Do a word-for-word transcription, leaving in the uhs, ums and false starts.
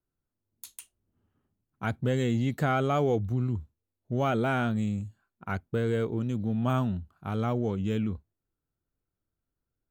Àpẹẹrẹ ìyíká aláwọ̀ búlù wà láàárín àpẹẹrẹ onígun márùn-ún aláwọ̀ yẹ́lò.